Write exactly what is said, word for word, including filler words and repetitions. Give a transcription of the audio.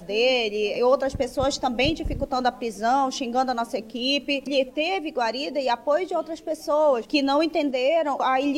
dele e outras pessoas também dificultando a prisão, xingando a nossa equipe. Ele teve guarida e apoio de outras pessoas que não entenderam a